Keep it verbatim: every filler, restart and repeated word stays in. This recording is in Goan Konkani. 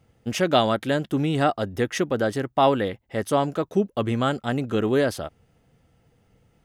आमच्या गांवांतल्यान तुमी ह्या अध्यक्षपदाचेर पावले हेचो आमकां खूब अभिमान आनी गर्वय आसा.